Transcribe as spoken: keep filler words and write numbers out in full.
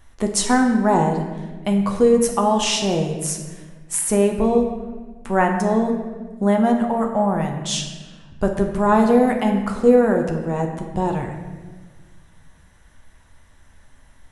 The term red includes all shades, sable, brindle, lemon, or orange, but the brighter and clearer the red, the better.